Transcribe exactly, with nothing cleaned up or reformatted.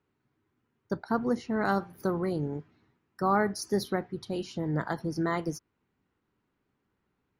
The publisher of "The Ring" guards this reputation of his magazine.